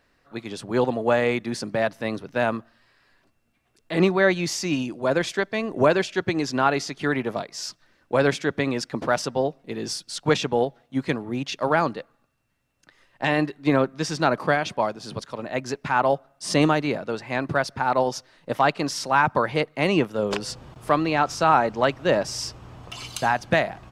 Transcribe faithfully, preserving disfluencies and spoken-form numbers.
We could just wheel them away, do some bad things with them. Anywhere you see weather stripping, weather stripping is not a security device. Weather stripping is compressible, it is squishable, you can reach around it. And you know, this is not a crash bar, this is what's called an exit paddle. Same idea, those hand press paddles. If I can slap or hit any of those from the outside like this, that's bad.